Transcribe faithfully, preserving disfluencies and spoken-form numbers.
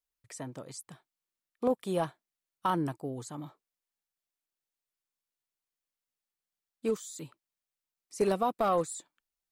yhdeksäntoista. Lukija Anna Kuusamo. Jussi. Sillä vapaus